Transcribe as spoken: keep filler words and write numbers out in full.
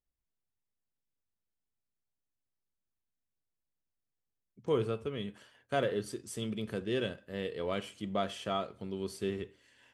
Pô, exatamente. Cara, eu se- sem brincadeira, é, eu acho que baixar, quando você